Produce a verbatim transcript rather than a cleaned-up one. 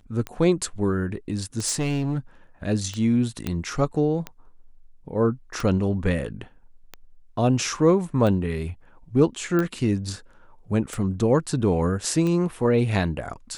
The quaint word is the same as used in truckle or trundle bed. On Shrove Monday, Wiltshire kids went from door to door singing for a handout.